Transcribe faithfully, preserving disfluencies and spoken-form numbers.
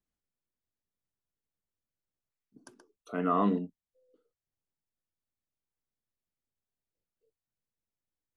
Keine Ahnung.